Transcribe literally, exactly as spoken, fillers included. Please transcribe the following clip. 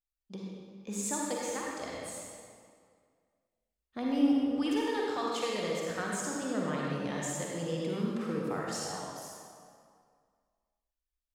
is self-acceptance. I mean, we live in a culture that is constantly reminding us that we need to improve ourselves.